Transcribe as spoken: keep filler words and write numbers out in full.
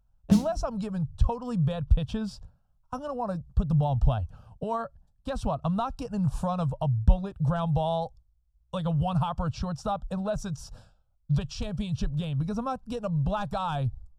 unless I'm giving totally bad pitches, I'm going to want to put the ball in play. Or guess what? I'm not getting in front of a bullet ground ball, like a one-hopper at shortstop, unless it's the championship game, because I'm not getting a black eye